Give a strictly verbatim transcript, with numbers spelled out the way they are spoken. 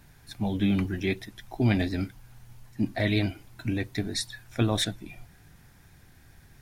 Muldoon rejected communism as an alien collectivist philosophy.